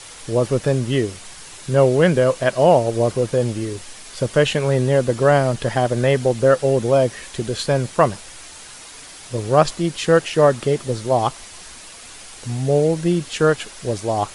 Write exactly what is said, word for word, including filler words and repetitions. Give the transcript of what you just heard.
was within view. No window at all was within view, sufficiently near the ground to have enabled their old legs to descend from it. The rusty churchyard gate was locked. The mouldy church was locked.